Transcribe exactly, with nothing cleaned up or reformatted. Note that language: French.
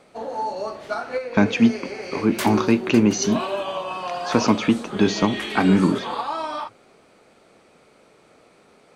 vingt-huit rue André Clémessy, soixante-huit, deux cents à Mulhouse